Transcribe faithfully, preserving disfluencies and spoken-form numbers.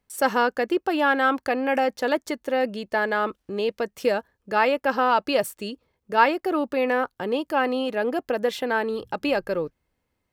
सः कतिपयानां कन्नड चलच्चित्र गीतानां नेपथ्य गायकः अपि अस्ति, गायकरूपेण अनेकानि रङ्गप्रदर्शनानि अपि अकरोत्।